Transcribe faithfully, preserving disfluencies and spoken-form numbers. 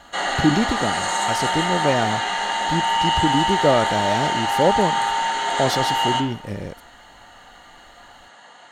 politikere. Altså det må være de, de politikere, der er i et forbund, og så selvfølgelig øh,